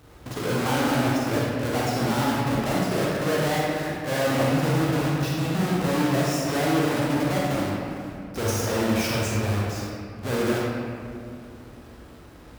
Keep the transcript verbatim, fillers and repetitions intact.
Das ist eigentlich scheiße.